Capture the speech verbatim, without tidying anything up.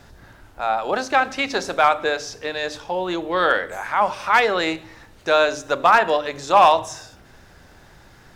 Uh, what does God teach us about this in His holy word? How highly does the Bible exalt